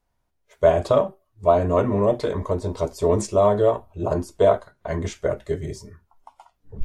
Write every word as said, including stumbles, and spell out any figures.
Später war er neun Monate im Konzentrationslager Landsberg eingesperrt gewesen.